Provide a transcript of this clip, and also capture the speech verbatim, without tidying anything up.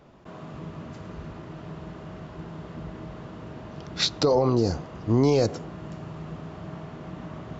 Что мне? Нет.